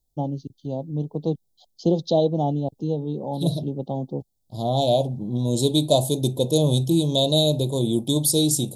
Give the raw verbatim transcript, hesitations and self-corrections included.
बनानी सीखी यार, मेरे को तो सिर्फ चाय बनानी आती है अभी, ऑनेस्टली बताऊं तो। हाँ यार, मुझे भी काफी दिक्कतें हुई थी। मैंने देखो यूट्यूब से ही सीखा